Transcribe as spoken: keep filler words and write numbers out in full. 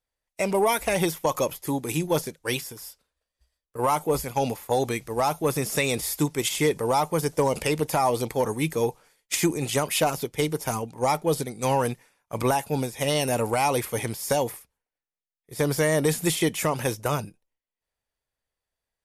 And Barack had his fuck-ups too, but he wasn't racist. Barack wasn't homophobic. Barack wasn't saying stupid shit. Barack wasn't throwing paper towels in Puerto Rico, shooting jump shots with paper towel. Barack wasn't ignoring a black woman's hand at a rally for himself. You see what I'm saying? This is the shit Trump has done.